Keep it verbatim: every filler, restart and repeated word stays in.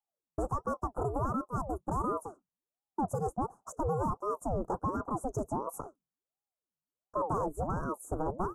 Витопата проверит воду в природе. Интересно, что было Катенька, пора просить учиться. Куда девается вода?